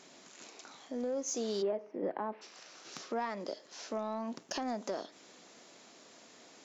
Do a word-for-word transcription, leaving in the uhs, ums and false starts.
Lucy is a friend from Canada.